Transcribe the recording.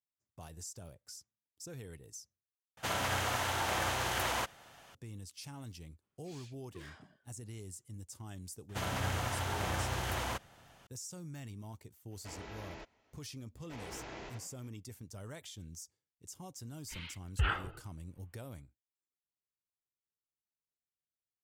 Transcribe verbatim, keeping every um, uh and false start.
by the Stoics. So here it is. Being as challenging or rewarding as it is in the times that we're in. There's so many market forces at work, pushing and pulling us in so many different directions, it's hard to know sometimes where you're coming or going.